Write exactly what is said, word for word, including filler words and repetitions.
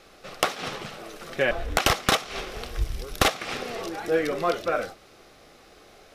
Okay. There you go, much better.